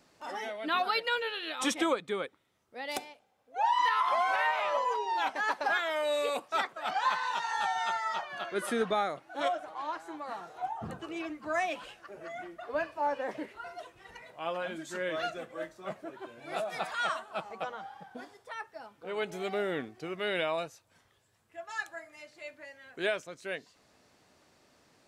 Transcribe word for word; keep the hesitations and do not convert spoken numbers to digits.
Oh, wait. Okay, no, wait, no, no, no, no. Just okay. do it, do it. Ready? No! Let's see the bottle. That was awesome, Rob. That didn't even break. It went farther. I like it great. That breaks off like that. Where's the top? Hey, gonna. Where's the top go? It went to the moon. To the moon, Alice. Come on, bring me a champagne up. Yes, let's drink.